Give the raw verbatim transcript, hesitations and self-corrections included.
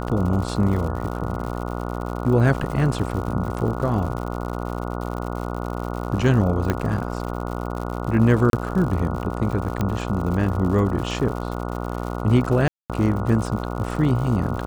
"Oh, Monseigneur," he cried, "you will have to answer for them before God." The general was aghast. It had never occurred to him to think of the condition of the men who rowed his ships, and he gladly gave Vincent a free hand